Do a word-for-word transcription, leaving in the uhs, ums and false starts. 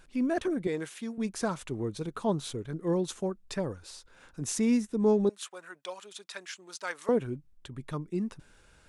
He met her again a few weeks afterwards at a concert in Earlsfort Terrace, and seized the moments when her daughter's attention was diverted to become intimate.